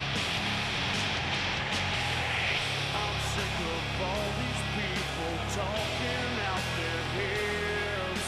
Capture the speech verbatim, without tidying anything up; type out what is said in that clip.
I'm sick of all these people talking out their heads.